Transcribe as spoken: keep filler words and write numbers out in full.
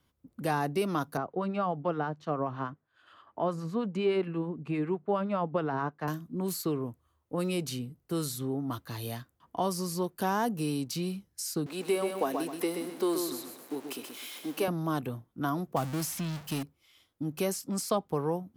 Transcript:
ga-adị maka onye ọbụla chọrọ ha. Ọzụzụ dị elu ga-erukwa onye ọbụla aka n'usoro onye ji tozuo maka ya. Ọzụzụ ka a ga-eji sogide nkwalite ntozu oke nke mmadụ na nkwadosi ike nke nsọpụrụ